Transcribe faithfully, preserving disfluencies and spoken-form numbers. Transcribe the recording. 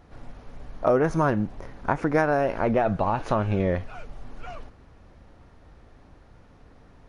Oh, that's my... I forgot I, I got bots on here.